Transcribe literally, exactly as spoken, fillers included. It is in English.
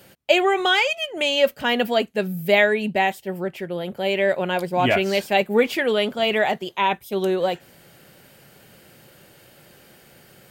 It reminded me of kind of like the very best of Richard Linklater when I was watching yes. this. Like Richard Linklater at the absolute like